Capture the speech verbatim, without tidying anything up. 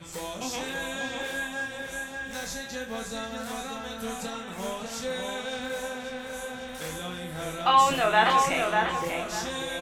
باشه نشه که بازم حرم تو تنها شه. Oh no, that's okay. That's okay.